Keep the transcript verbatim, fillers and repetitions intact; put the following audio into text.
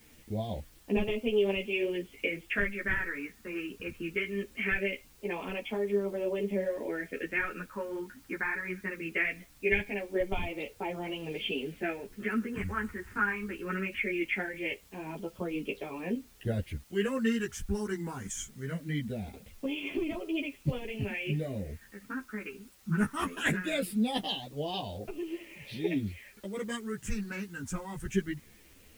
Wow. Another thing you want to do is, is charge your batteries. So if you didn't have it, you know, on a charger over the winter, or if it was out in the cold, your battery's going to be dead. You're not going to revive it by running the machine. So jumping it once is fine, but you want to make sure you charge it uh, before you get going. Gotcha. We don't need exploding mice. We don't need that. We, we don't need exploding mice. No. It's not pretty. No, I um, guess not. Wow. Jeez. What about routine maintenance? How often should we